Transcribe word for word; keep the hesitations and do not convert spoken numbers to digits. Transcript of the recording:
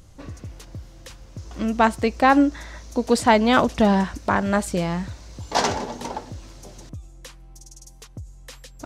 Pastikan kukusannya udah panas ya.